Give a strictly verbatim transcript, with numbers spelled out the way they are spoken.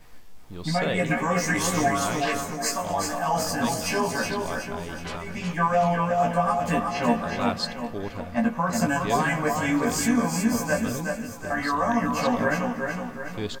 You'll you might say, be at the grocery store with someone else's children, maybe your own adopted children, last quarter, and the person in line with you assumes that are your own children. First